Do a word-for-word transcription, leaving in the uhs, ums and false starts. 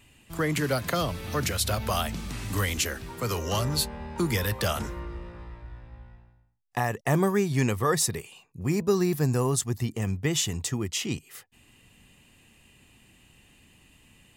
Grainger dot com, or just stop by. Grainger, for the ones who get it done. At Emory University, we believe in those with the ambition to achieve.